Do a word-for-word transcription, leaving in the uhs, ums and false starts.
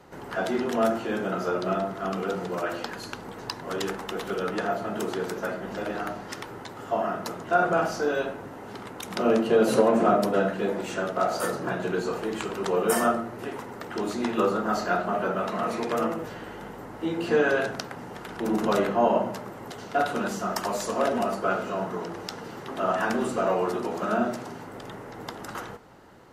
تغییر اومد که به نظر من امر مبارکی است. آقای دکتر ربیع حتما توضیحات تکمیل‌تری هم خواهند داد. در بحث که سوال فرمودن که دیشب بحث از پنجره اضافه شد و بالای من یک توضیح لازم هست که حتما خدمتتون عرض بکنم. این که اروپایی‌ها نتونستن خواسته های ما از برجام رو هنوز برآورده بکنن